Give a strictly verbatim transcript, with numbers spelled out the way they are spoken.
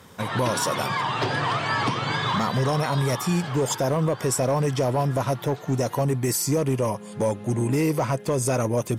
بار زدند. مأموران امنیتی دختران و پسران جوان و حتی کودکان بسیاری را با گلوله و حتی ضربات